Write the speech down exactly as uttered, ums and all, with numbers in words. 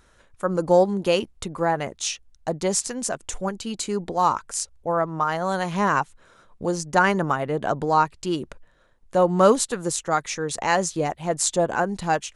from the Golden Gate to Greenwich, a distance of twenty-two blocks, or a mile and a half, was dynamited a block deep, though most of the structures as yet had stood untouched